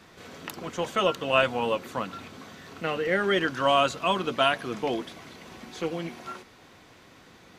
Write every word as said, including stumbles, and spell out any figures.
which will fill up the live oil up front. Now the aerator draws out of the back of the boat, so when